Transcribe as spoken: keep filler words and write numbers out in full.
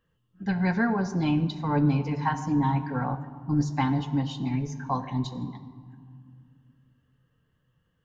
The river was named for a native Hasinai girl whom Spanish missionaries called Angelina.